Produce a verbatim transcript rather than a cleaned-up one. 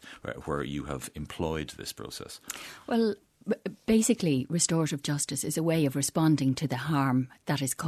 where you have employed this process? Well, basically, restorative justice is a way of responding to the harm that is caused